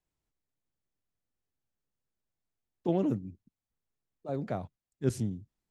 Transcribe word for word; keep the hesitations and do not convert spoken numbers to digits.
Tomando, larga um carro. E assim,